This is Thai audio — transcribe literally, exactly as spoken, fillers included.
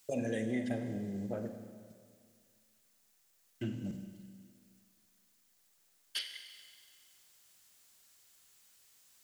คนอะไรเงี้ยครับอืมก็อืม